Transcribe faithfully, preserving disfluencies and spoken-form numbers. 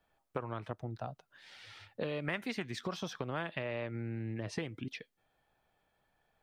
per un'altra puntata. Eh, Memphis, il discorso secondo me è, è semplice.